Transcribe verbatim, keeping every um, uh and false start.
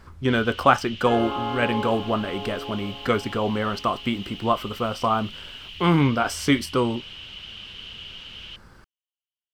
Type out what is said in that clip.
you know, the classic gold, red and gold one that he gets when he goes to Gold Mirror and starts beating people up for the first time. Mm, that suit still